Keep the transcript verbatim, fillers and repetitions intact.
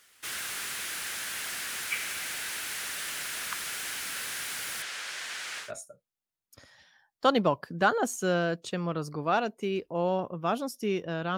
Toni Bok, danas ćemo razgovarati o važnosti rane